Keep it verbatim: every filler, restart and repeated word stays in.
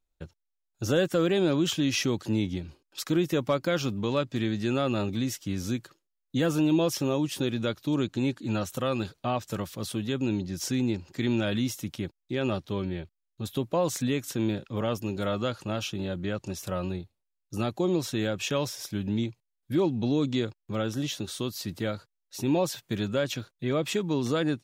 За это время вышли еще книги. «Вскрытие покажет» была переведена на английский язык. Я занимался научной редактурой книг иностранных авторов о судебной медицине, криминалистике и анатомии. Выступал с лекциями в разных городах нашей необъятной страны. Знакомился и общался с людьми. Вел блоги в различных соцсетях. Снимался в передачах и вообще был занят